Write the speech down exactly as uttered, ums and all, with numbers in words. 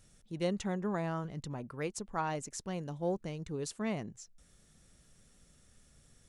He then turned around and, to my great surprise, explained the whole thing to his friends.